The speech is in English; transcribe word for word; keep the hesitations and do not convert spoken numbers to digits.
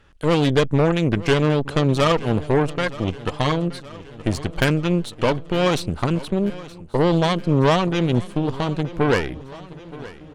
Early that morning the general comes out on horseback with the hounds, his dependents, dog boys and huntsmen, all mounted round him in full hunting parade.